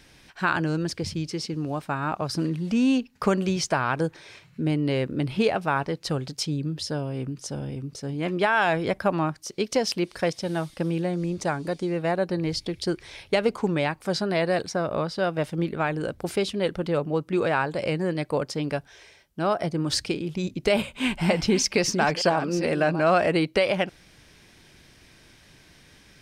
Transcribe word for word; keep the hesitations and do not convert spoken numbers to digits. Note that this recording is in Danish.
har noget, man skal sige til sin mor og far, og sådan lige, kun lige startet. Men, øh, men her var det tolvte time, så, øh, så, øh, så jamen, jeg, jeg kommer ikke til at slippe Christian og Camilla i mine tanker. De vil være der det næste stykke tid. Jeg vil kunne mærke, for sådan er det altså også at være familievejleder. Professionelt på det område bliver jeg aldrig andet, end jeg går og tænker, nå, er det måske lige i dag, at de skal snakke sammen, eller nå, er det i dag, han...